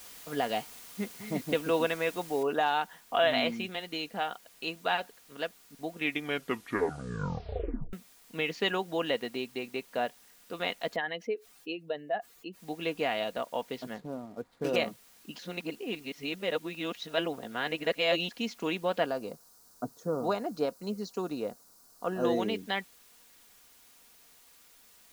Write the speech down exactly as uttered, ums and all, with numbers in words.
लगा है। जब लोगों ने मेरे को बोला और ऐसे ही हम्म। मैंने देखा एक बात, मतलब बुक रीडिंग में तब चालू मेरे से लोग बोल रहे थे देख देख देख कर, तो मैं अचानक से एक बंदा एक बुक लेके आया था ऑफिस में, अच्छा अच्छा। ठीक है, एक सुनने के लिए से मेरा कोई हीरो वालों में मैंने कहा कि इसकी स्टोरी बहुत अलग है। अच्छा वो है ना, जापानीज स्टोरी है और लोगोरे लोगों ने इतना